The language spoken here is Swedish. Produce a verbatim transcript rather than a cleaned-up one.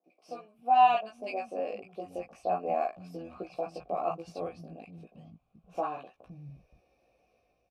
Så världens snyggaste grisexrandiga kostym skyltfönster på Adde Stories nu när jag gick förbi. Så härligt.